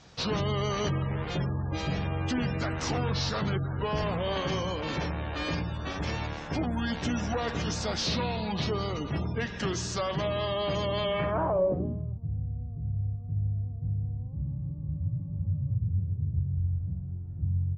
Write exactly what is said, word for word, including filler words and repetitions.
Tu t'accroches à mes pas. Oui, tu vois que ça change et que ça va.